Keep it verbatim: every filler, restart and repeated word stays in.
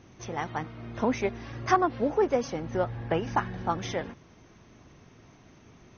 起来还，同时他们不会再选择违法的方式了。